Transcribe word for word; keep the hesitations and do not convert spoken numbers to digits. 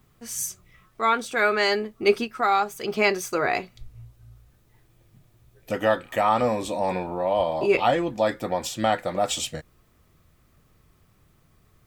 Braun Strowman, Nikki Cross, and Candice LeRae. The Garganos on Raw. Yeah. I would like them on SmackDown. That's just me.